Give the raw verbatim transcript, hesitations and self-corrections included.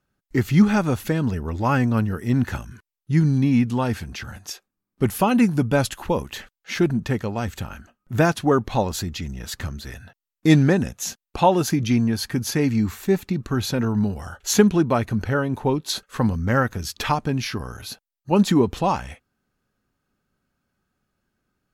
If you have a family relying on your income, you need life insurance. But finding the best quote shouldn't take a lifetime. That's where Policy Genius comes in. In minutes, Policy Genius could save you fifty percent or more simply by comparing quotes from America's top insurers. Once you apply,